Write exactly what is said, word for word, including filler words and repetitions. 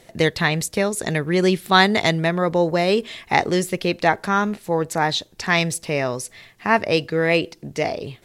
their times tales in a really fun and memorable way at losethecape.com forward slash times tales. Have a great day.